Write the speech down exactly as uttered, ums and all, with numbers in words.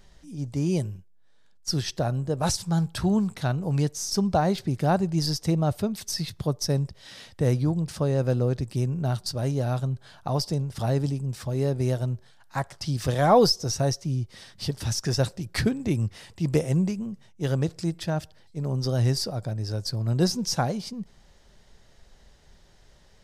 Ideen zustande, was man tun kann, um jetzt zum Beispiel gerade dieses Thema fünfzig Prozent der Jugendfeuerwehrleute gehen nach zwei Jahren aus den freiwilligen Feuerwehren aktiv raus. Das heißt, die, ich hätte fast gesagt, die kündigen, die beendigen ihre Mitgliedschaft in unserer Hilfsorganisation. Und das ist ein Zeichen,